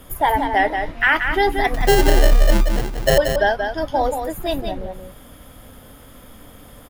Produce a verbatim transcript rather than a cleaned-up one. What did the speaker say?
selected actress and actor Goldberg to host the ceremony.